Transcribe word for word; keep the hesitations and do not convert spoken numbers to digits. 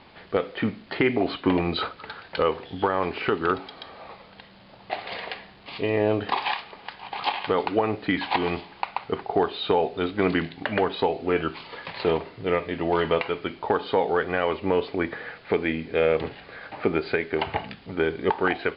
about two tablespoons of brown sugar, and about one teaspoon of coarse salt. There's going to be more salt later, so you don't need to worry about that. The coarse salt right now is mostly for the um, for the sake of the abrasive